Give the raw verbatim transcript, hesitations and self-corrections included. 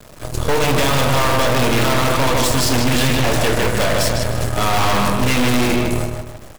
Holding down the power button and the on-off consciousness in music has different effects. Um, namely,